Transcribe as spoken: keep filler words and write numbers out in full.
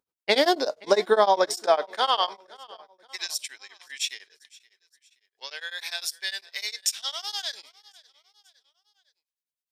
and Lakerholics dot com. It is truly appreciated. Well, there has been a ton